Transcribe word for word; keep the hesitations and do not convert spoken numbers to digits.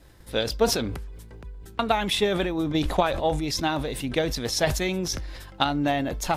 first button. And I'm sure that it would be quite obvious now that if you go to the settings and then tap